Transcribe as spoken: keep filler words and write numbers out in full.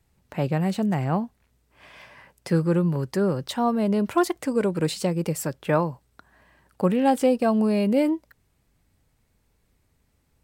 발견하셨나요? 두 그룹 모두 처음에는 프로젝트 그룹으로 시작이 됐었죠. 고릴라즈의 경우에는